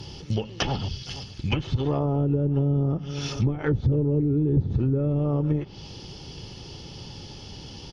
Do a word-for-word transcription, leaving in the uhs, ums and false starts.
بشرى لنا معشر الإسلام